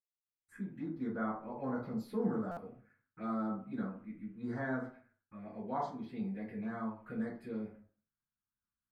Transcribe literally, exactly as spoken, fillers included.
too deeply about on a consumer level. Um, you know, you, you have uh, a washing machine that can now connect to